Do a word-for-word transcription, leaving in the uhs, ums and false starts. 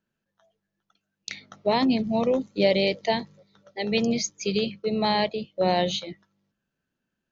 banki nkuru ya leta na minisitiri w imari baje